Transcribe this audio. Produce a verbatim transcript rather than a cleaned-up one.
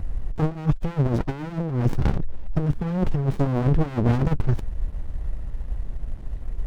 After was all on my side, and the fine counsellor went away rather presently.